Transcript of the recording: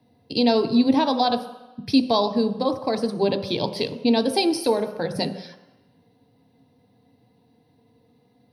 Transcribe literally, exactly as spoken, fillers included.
you know, you would have a lot of people who both courses would appeal to, you know, the same sort of person.